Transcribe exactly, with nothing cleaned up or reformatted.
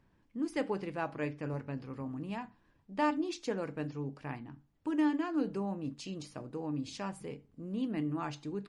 Nu se potrivea proiectelor pentru România, dar nici celor pentru Ucraina. Până în anul două mii cinci sau două mii șase, nimeni nu a știut